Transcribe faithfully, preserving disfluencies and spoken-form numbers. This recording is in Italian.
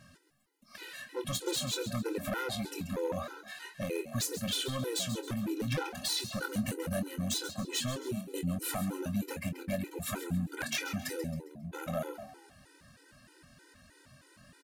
Molto spesso sento delle frasi tipo eh, queste persone sono privilegiate, sicuramente guadagnano un sacco di soldi e non fanno la vita che magari può fare un bracciante o un